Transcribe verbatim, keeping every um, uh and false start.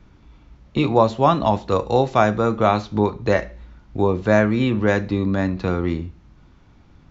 it was one of the old fibreglass boat that were very rudimentary